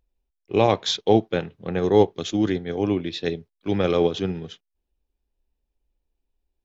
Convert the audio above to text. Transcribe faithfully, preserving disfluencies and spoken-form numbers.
Laaks Open on Euroopa suurim ja oluliseim lumelauasündmus.